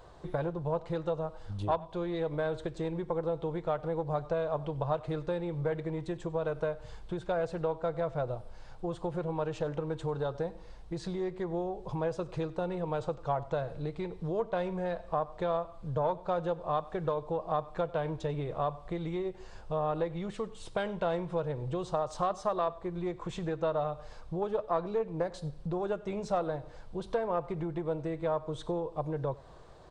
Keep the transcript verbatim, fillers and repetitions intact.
पहले तो बहुत खेलता था, अब तो ये मैं उसका चेन भी पकड़ता हूँ तो भी काटने को भागता है, अब तो बाहर खेलता ही नहीं, बेड के नीचे छुपा रहता है। तो इसका ऐसे डॉग का क्या फ़ायदा, उसको फिर हमारे शेल्टर में छोड़ जाते हैं, इसलिए कि वो हमारे साथ खेलता नहीं, हमारे साथ काटता है। लेकिन वो टाइम है आपका डॉग का, जब आपके डॉग को आपका टाइम चाहिए, आपके लिए like you should spend time for him. जो सात सात साल आपके लिए खुशी देता रहा, वो जो अगले नेक्स्ट दो या तीन साल हैं, उस टाइम आपकी ड्यूटी बनती है कि आप उसको अपने डॉग